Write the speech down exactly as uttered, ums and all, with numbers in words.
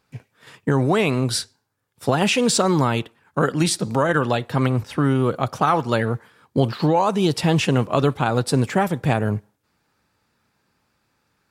Your wings, flashing sunlight, or at least the brighter light coming through a cloud layer, will draw the attention of other pilots in the traffic pattern.